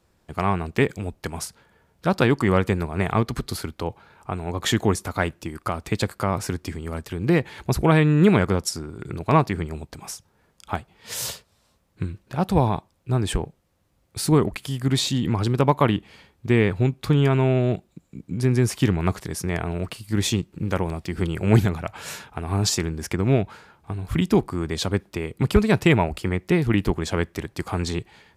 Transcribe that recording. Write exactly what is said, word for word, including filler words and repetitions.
かななんて思ってます。であとはよく言われてるのがね、アウトプットすると、あの、学習効率高いっていうか、定着化するっていうふうに言われてるんで、まあ、そこら辺にも役立つのかなというふうに思ってます。はい。うん。であとは、なんでしょう。すごいお聞き苦しい、まあ、始めたばかりで、本当にあの、全然スキルもなくてですね、あの、お聞き苦しいんだろうなというふうに思いながら、あの、話してるんですけども、あの、フリートークで喋って、まあ、基本的にはテーマを決めて、フリートークで喋ってるっていう感じ